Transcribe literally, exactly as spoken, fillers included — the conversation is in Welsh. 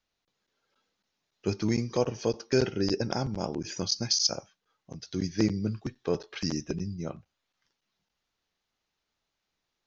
Rydw i'n gorfod gyrru yn aml wythnos nesaf, ond dwi ddim yn gwybod pryd yn union.